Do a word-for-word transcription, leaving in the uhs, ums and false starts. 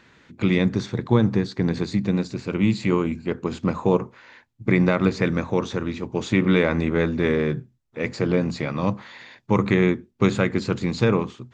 clientes frecuentes que necesiten este servicio y que pues mejor brindarles el mejor servicio posible a nivel de excelencia, ¿no? Porque pues hay que ser sinceros.